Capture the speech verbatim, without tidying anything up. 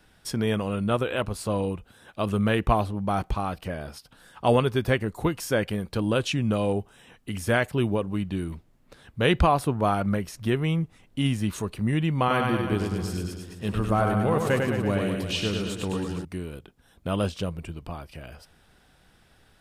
Listening in on another episode of the Made Possible by podcast. I wanted to take a quick second to let you know exactly what we do. Made Possible by makes giving easy for community-minded businesses in providing a more effective way to share their stories of good. Now let's jump into the podcast.